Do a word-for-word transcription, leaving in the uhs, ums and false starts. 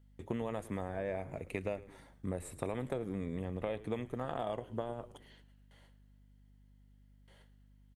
يكون ونس معايا كده. بس طالما انت يعني رأيك كده، ممكن اروح بقى.